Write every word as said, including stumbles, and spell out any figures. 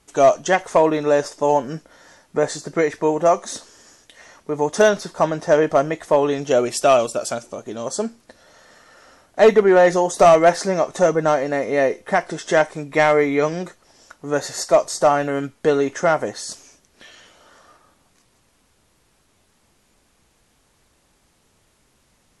We've got Jack Foley and Les Thornton versus the British Bulldogs, with alternative commentary by Mick Foley and Joey Styles. That sounds fucking awesome. A W A's All-Star Wrestling, October nineteen eighty-eight. Cactus Jack and Gary Young versus Scott Steiner and Billy Travis.